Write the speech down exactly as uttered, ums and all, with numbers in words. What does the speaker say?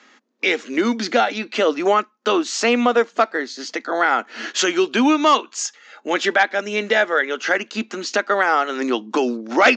If Noobs Got You Killed, you want those same motherfuckers to stick around. So you'll do emotes once you're back on the Endeavor, and you'll try to keep them stuck around, and then you'll go right